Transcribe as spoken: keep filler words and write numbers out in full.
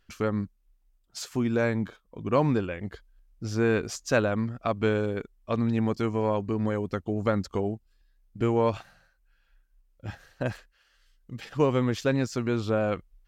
czułem swój lęk, ogromny lęk z, z celem, aby on mnie motywował, był moją taką wędką. Było, było wymyślenie sobie, że